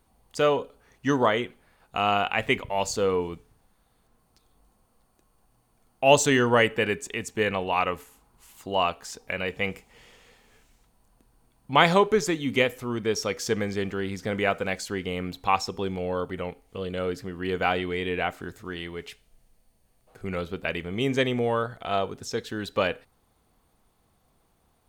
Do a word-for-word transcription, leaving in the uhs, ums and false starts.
So you're right. Uh, I think also, also you're right that it's it's been a lot of flux, and I think my hope is that you get through this like Simmons injury. He's going to be out the next three games, possibly more. We don't really know. He's going to be reevaluated after three, which who knows what that even means anymore uh, with the Sixers. But